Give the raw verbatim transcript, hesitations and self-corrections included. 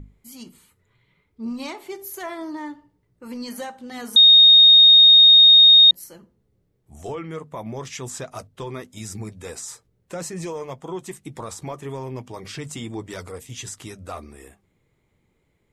Зив. Неофициально внезапная за***ца. Вольмер поморщился от тона Измы Десс. Та сидела напротив и просматривала на планшете его биографические данные.